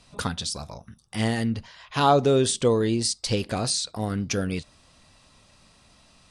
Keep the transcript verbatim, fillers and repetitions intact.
conscious level, and how those stories take us on journeys.